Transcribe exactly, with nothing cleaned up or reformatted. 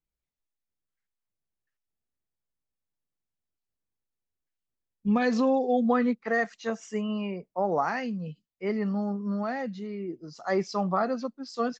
Mas o, o Minecraft, assim, online, ele não, não é de. Aí são várias opções